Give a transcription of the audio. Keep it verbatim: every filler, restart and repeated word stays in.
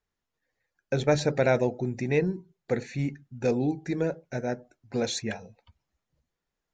Es va separar del continent per fi de l'última edat glacial.